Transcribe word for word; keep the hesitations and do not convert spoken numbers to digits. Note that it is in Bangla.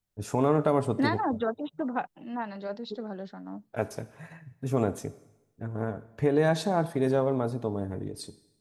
শোনানোটা আমার সত্যি না খুব না, ভালো। যথেষ্ট ভা- না না, যথেষ্ট ভালো শোনাও। আচ্ছা, শোনাচ্ছি। আহ, ফেলে আসা আর ফিরে যাওয়ার মাঝে তোমায় হারিয়েছি।